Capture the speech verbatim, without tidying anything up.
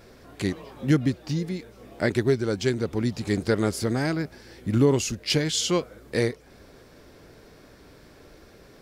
che gli obiettivi, anche quelli dell'agenda politica internazionale, il loro successo è